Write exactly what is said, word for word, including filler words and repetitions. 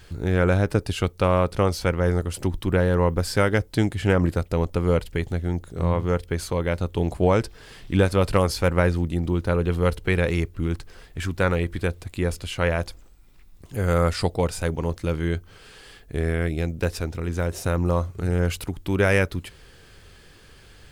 lehetett, és ott a TransferWise-nak a struktúrájáról beszélgettünk, és én említettem, ott a WordPay-t nekünk, a WordPay szolgáltatónk volt, illetve a TransferWise úgy indult el, hogy a WordPay-re épült, és utána építette ki ezt a saját sok országban ott levő ilyen decentralizált számla struktúráját, úgy